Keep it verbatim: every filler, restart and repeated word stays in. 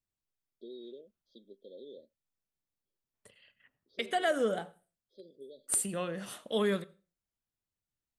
Te diré sin que esté la duda. ¿Ya la Está la jugaste? duda. ¿Ya la jugaste? Sí, obvio, obvio que